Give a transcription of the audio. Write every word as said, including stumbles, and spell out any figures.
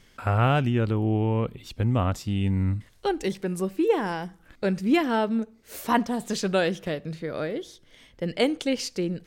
Hallihallo, ich bin Martin. Und ich bin Sophia. Und wir haben fantastische Neuigkeiten für euch. Denn endlich stehen